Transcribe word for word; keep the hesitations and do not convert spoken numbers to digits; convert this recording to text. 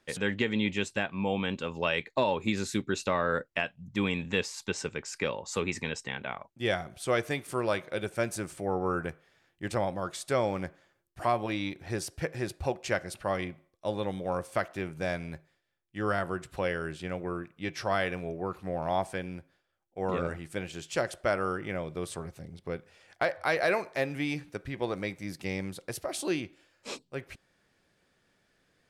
They're giving you just that moment of like, oh, he's a superstar at doing this specific skill, so he's going to stand out. Yeah. So I think for like a defensive forward, you're talking about Mark Stone, probably his his poke check is probably a little more effective than your average players, you know, where you try it and will work more often, or yeah. he finishes checks better, you know, those sort of things. But I, I, I don't envy the people that make these games, especially like